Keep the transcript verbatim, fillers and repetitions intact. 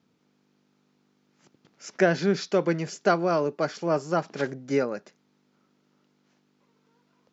скажи чтобы не вставал и пошла завтрак делать